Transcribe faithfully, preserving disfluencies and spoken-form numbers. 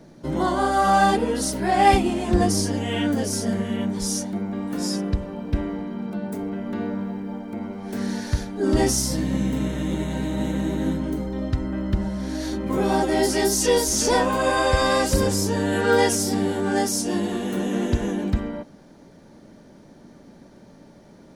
Martyrs pray, listen, listen, listen, listen. Listen, brothers and sisters, listen, listen, listen.